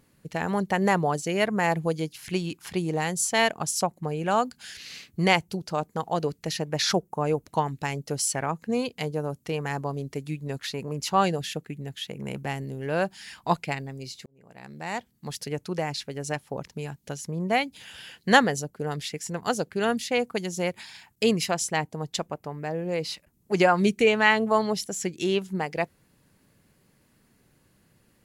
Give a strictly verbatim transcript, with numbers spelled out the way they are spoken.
Itt elmondtál, nem azért, mert hogy egy free, freelancer az szakmailag ne tudhatna adott esetben sokkal jobb kampányt összerakni egy adott témában, mint egy ügynökség, mint sajnos sok ügynökségnél bennülő, akár nem is junior ember. Most, hogy a tudás vagy az effort miatt az mindegy. Nem ez a különbség. Szerintem az a különbség, hogy azért én is azt látom a csapaton belül, és ugye a mi témánkban most az, hogy év meg